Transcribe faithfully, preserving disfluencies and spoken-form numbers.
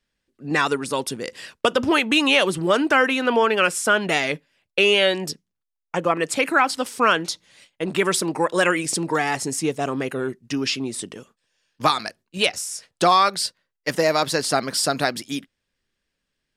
now the result of it. But the point being, yeah, it was one thirty in the morning on a Sunday, and I go, I'm going to take her out to the front and give her some, gr- let her eat some grass and see if that'll make her do what she needs to do. Vomit. Yes. Dogs, if they have upset stomachs, sometimes eat